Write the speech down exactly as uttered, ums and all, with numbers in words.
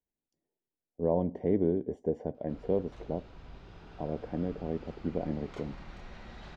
Round Table ist deshalb ein Service Club, aber keine karitative Einrichtung.